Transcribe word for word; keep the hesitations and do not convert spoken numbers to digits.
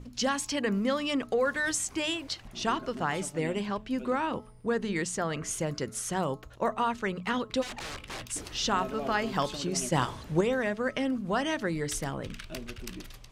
Just hit a million orders stage? Shopify's there to help you grow. Whether you're selling scented soap or offering outdoor, Shopify helps you sell wherever and whatever you're selling.